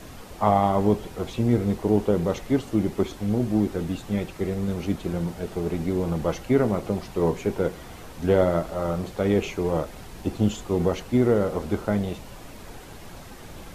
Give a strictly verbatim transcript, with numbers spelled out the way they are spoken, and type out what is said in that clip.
А вот всемирный Курултай-Башкир, судя по всему, будет объяснять коренным жителям этого региона, башкирам, о том, что вообще-то для настоящего этнического башкира вдыхание